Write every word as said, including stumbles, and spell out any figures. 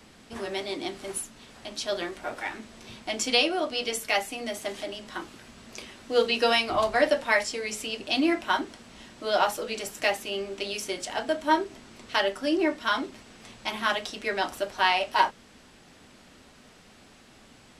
Women and Infants and Children program. And today we'll be discussing the Symphony pump. We'll be going over the parts you receive in your pump. We'll also be discussing the usage of the pump, how to clean your pump, and how to keep your milk supply up.